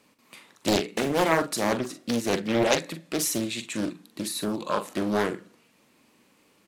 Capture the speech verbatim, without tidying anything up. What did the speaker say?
The Emerald Zone is a galactic passage to the soul of the world.